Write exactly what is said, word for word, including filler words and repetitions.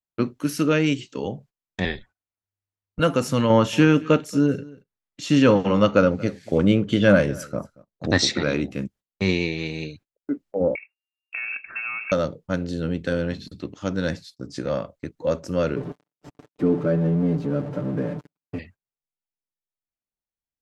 ルックスがいい人、ええ。なんかその、就活市場の中でも結構人気じゃないですか。広告代理店。ええ。結構、な感じの見た目の人とか派手な人たちが結構集まる業界のイメージがあったので、